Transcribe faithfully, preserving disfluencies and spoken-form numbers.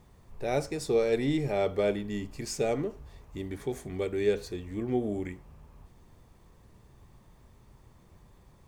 taske so ari ha balidi kirsama yimbe fofu mbado yarta julmo wuri